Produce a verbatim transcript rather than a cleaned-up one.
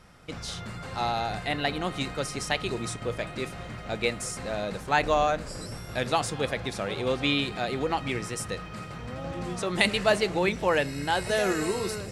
Uh, and like you know, because his psychic will be super effective against uh, the Flygon. Uh, it's not super effective. Sorry, it will be. Uh, it would not be resisted. So Mandibuzz going for another roost.